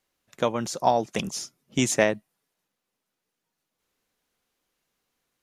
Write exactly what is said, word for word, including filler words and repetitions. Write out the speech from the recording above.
"God governs all things," he said.